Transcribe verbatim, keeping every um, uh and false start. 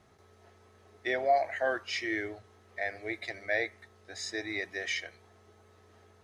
It won't hurt you, and we can make the city edition.